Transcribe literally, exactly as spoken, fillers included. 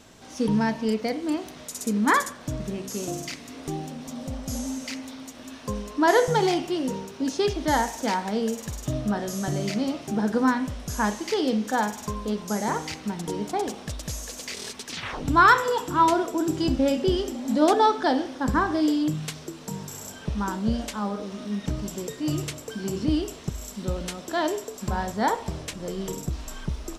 Cinema theatre में cinema देखे। मरुदमलई की विशेषता क्या है? मरुदमलई में भगवान कार्तिकेयन का एक बड़ा मंदिर है। मामी और उनकी बेटी दोनों कल कहाँ गई? मामी और उनकी बेटी लिली दोनों कल बाजार गई।